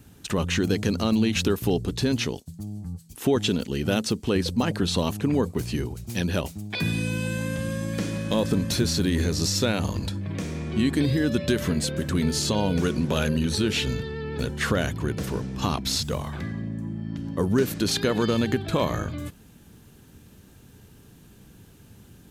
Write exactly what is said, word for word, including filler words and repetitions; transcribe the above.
structure that can unleash their full potential. Fortunately, that's a place Microsoft can work with you and help. Authenticity has a sound. You can hear the difference between a song written by a musician and a track written for a pop star. A riff discovered on a guitar